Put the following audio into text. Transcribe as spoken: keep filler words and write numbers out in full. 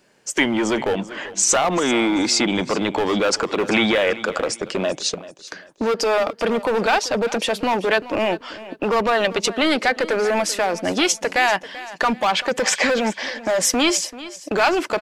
с тым языком. Самый сильный парниковый газ, который влияет как раз-таки на это все. Вот э, парниковый газ, об этом сейчас много говорят, ну, глобальное потепление, как это взаимосвязано. Есть такая компашка, так скажем, э, смесь газов,